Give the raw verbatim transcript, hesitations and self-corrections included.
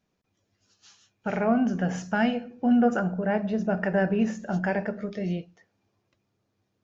Per raons d'espai, un dels ancoratges va quedar vist encara que protegit.